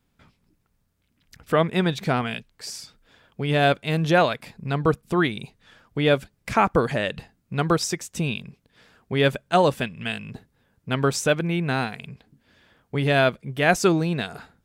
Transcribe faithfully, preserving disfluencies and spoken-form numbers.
From Image Comics, we have Angelic, number three. We have Copperhead, number sixteen. We have Elephant Men, number seventy-nine. We have Gasolina,